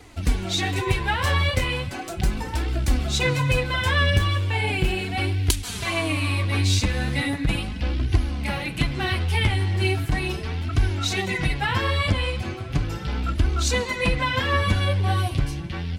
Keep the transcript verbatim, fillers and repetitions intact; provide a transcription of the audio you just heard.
Sugar me body, sugar me my baby, baby, sugar me. Gotta get my candy free. Sugar me body, sugar me my